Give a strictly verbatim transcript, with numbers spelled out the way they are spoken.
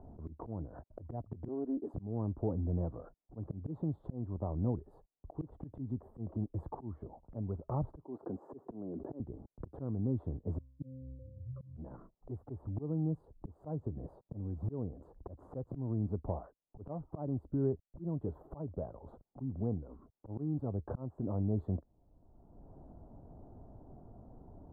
every corner. Adaptability is more important than ever. When conditions change without notice, quick strategic thinking is crucial, and with obstacles consistently impending, determination is now. It's this willingness, decisiveness, and resilience that sets Marines apart. With our fighting spirit, we don't just fight battles, we win them. Marines are the constant our nation